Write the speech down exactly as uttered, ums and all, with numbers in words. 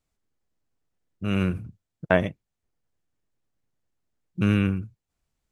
Ừ. Đấy. Ừ.